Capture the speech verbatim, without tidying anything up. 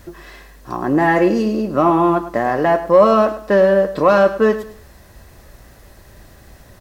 En arrivant à la porte, trois petits